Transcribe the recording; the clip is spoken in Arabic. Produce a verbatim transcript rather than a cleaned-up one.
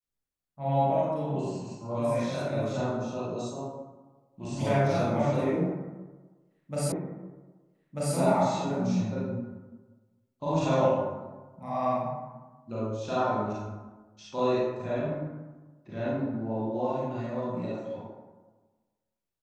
هو برضه بص هو هو مش شرط هو مش شرط مش شرط يا اسطى. بص مش هو مش شرط هيرتاح مش برضه شرط. ايوه. بس بس هو لا مش مش عشان محتاج. هو مش هيقعد. اه لو الشعب مش مش طايق ترامب، ترامب والله ما هيقعد ياخد حكم.